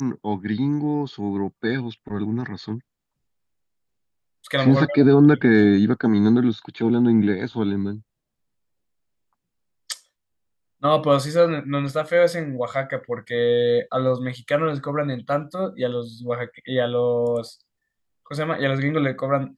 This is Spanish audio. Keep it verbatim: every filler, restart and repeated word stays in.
o gringos o europeos por alguna razón. Es que a lo Sí me mejor saqué de onda que iba caminando y los escuché hablando inglés o alemán. no, pero sí donde, donde está feo es en Oaxaca, porque a los mexicanos les cobran en tanto y a los oaxaque- y a los, ¿cómo se llama? Y a los gringos le cobran